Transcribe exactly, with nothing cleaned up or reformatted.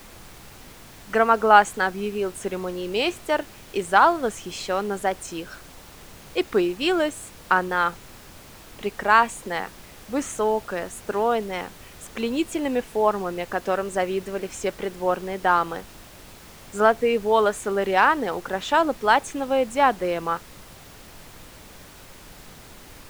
Громогласно объявил церемониймейстер, и зал восхищенно затих. И появилась она. Прекрасная, высокая, стройная, с пленительными формами, которым завидовали все придворные дамы. Золотые волосы Лорианы украшала платиновая диадема,